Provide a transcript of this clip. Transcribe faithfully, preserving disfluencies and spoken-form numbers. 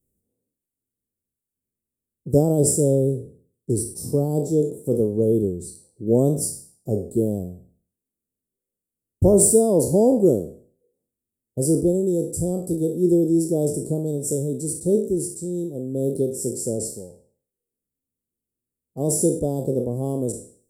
That, I say, is tragic for the Raiders once again. Parcells, Holmgren. Has there been any attempt to get either of these guys to come in and say, hey, just take this team and make it successful? I'll sit back in the Bahamas